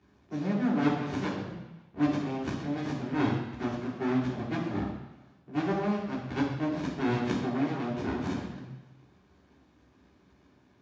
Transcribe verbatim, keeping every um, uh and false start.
Using what we see, which means to use the you as the for each individual, vividly and directly displays the real nature of something.